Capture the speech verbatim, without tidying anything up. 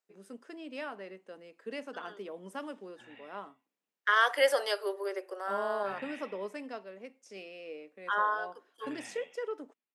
무슨 큰일이야? 나 이랬더니 그래서 나한테 음. 영상을 보여준 거야. 아, 그래서 언니가 그거 보게 됐구나. 어, 그러면서 너 생각을 했지. 그래서 아, 어, 근데 실제로도